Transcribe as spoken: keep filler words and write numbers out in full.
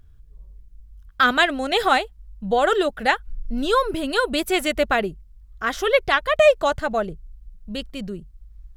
আমার মনে হয় বড়লোকরা নিয়ম ভেঙেও বেঁচে যেতে পারে। আসলে টাকাটাই কথা বলে। ব্যক্তি দুই